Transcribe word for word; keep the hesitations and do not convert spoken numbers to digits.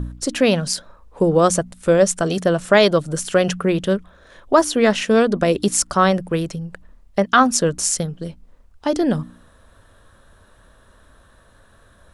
Citrinus, who was at first a little afraid of the strange creature, was reassured by its kind greeting, and answered simply, "I don't know."